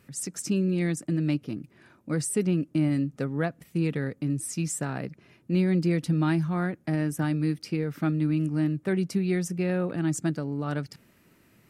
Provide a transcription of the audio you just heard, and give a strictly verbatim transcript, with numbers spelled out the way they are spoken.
sixteen years in the making. We're sitting in the Rep Theater in Seaside, near and dear to my heart as I moved here from New England thirty-two years ago, and I spent a lot of time.